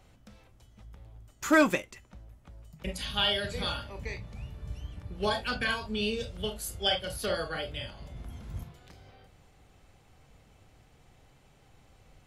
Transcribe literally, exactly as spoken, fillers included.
Prove it. Entire time. Okay. What about me looks like a sir right now?